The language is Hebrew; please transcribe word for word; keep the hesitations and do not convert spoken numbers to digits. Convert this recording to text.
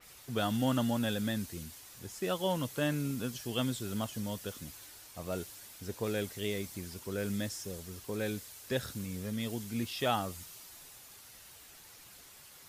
בהמון המון אלמנטים. ו-סי אר או נותן איזשהו רמז שזה משהו מאוד טכני. אבל זה כולל קריאייטיב, זה כולל מסר, וזה כולל טכני ומהירות גלישה.